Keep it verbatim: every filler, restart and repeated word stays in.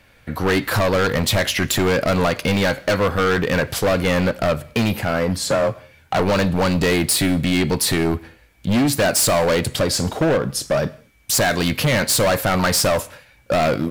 great color and texture to it, unlike any I've ever heard in a plugin of any kind. So I wanted one day to be able to use that saw wave to play some chords, but sadly you can't. So I found myself uh,